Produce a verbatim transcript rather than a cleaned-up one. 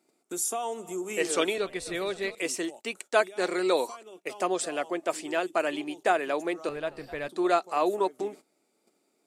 El sonido que se oye es el tic-tac del reloj. Estamos en la cuenta final para limitar el aumento de la temperatura a uno punto